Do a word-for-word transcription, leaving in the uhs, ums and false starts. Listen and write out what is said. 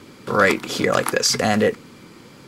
right here like this, and it